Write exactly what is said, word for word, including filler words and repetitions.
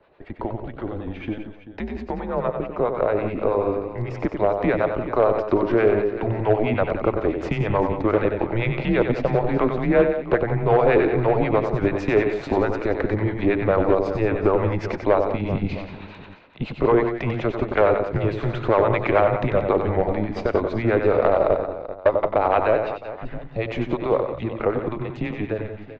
komplikovanejšie. Ty si spomínal napríklad aj e, nízke platy a napríklad to, že tu mnohí napríklad vedci nemajú vytvorené podmienky, aby sa mohli rozvíjať, tak mnohé, mnohí vlastne vedci aj v Slovenskej akadémii vied majú vlastne veľmi nízke platy, ich, ich projekty častokrát nie sú schválené granty na to, aby mohli sa rozvíjať a, a, a bádať. Hej, čiže toto je pravdepodobne tiež jeden